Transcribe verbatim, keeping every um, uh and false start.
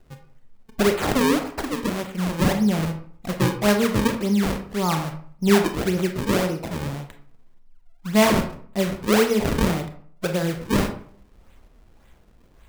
But it proves to the guys in the red men, as if everybody in this throng knew the David story today. Then, as Julius said, the very first